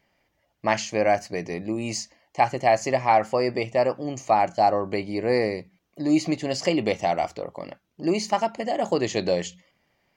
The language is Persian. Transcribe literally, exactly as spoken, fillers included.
مشورت بده، لوئیس تحت تاثیر حرفای بهتر اون فرد قرار بگیره، لوئیس میتونست خیلی بهتر رفتار کنه. لوئیس فقط پدر خودشو داشت